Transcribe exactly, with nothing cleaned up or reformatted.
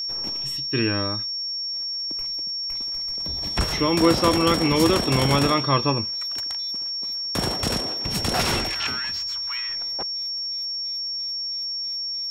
Siktir ya. Şu an bu hesabın rankı Nova dört de normalde ben Kartal'ım.